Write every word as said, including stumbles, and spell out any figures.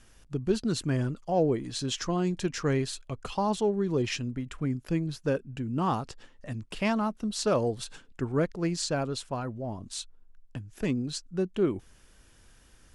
The businessman always is trying to trace a causal relation between things that do not and cannot themselves directly satisfy wants and things that do.